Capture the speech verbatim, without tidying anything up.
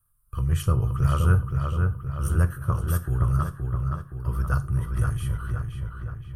Pomyślał o Klarze, z lekka obskurna, o wydatnych jaźniach.